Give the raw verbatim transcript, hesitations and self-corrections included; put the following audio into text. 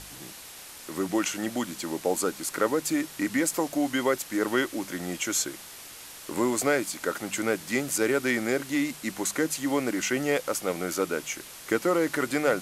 Вы больше не будете выползать из кровати и без толку убивать первые утренние часы. Вы узнаете, как начинать день с заряда энергии и пускать его на решение основной задачи, которая кардинально